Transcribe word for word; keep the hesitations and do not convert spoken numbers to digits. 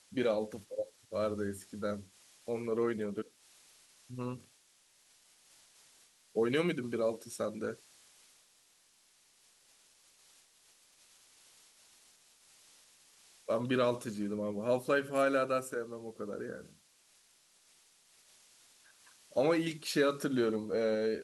bir altı falan vardı eskiden. Onları oynuyorduk. Hı. Oynuyor muydun bir altı sen de? Ben bir altıcıydım abi. Half-Life hala da sevmem o kadar yani. Ama ilk şey hatırlıyorum.